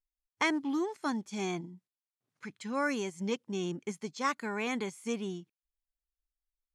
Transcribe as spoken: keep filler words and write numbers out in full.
And Bloemfontein. Pretoria's nickname is the Jacaranda City.